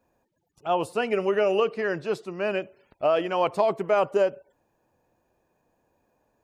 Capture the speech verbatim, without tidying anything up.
I was thinking, and we're going to look here in just a minute, uh, you know, I talked about that